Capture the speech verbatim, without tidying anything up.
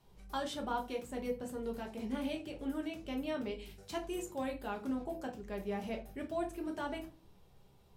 Al Shabaab के अक्सरियत पसंदों का कहना है कि उन्होंने केन्या में छत्तीस कोई कारकुनों को कत्ल कर दिया है। रिपोर्ट्स के मुताबिक